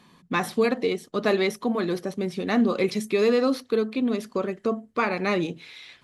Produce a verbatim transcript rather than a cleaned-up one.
más fuertes o tal vez como lo estás mencionando, el chasquido de dedos creo que no es correcto para nadie.